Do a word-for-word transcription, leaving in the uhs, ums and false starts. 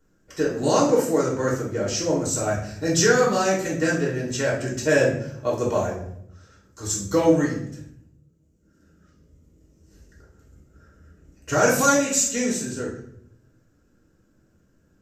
long before the birth of Yeshua Messiah, and Jeremiah condemned it in chapter ten of the Bible. Because go read. Try to find excuses or